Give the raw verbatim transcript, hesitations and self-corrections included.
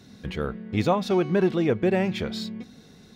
He's also admittedly a bit anxious.